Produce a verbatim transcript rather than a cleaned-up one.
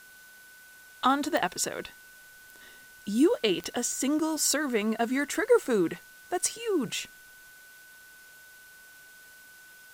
On to the episode. You ate a single serving of your trigger food. That's huge.